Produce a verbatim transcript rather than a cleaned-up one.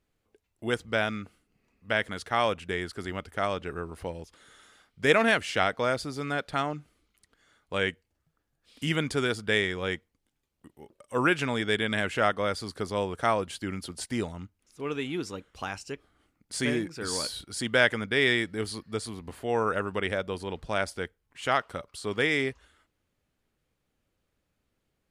with Ben back in his college days, because he went to college at River Falls. They don't have shot glasses in that town. Like, even to this day, like, originally they didn't have shot glasses because all the college students would steal them. So what do they use, like plastic see, things or what? See, back in the day, this was, this was before everybody had those little plastic shot cups. So they